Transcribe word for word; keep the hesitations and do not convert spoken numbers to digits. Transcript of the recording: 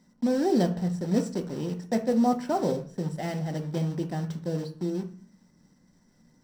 Marilla pessimistically expected more trouble since Anne had again begun to go to school.